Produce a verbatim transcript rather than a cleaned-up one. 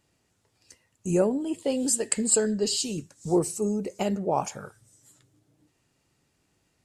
The only things that concerned the sheep were food and water.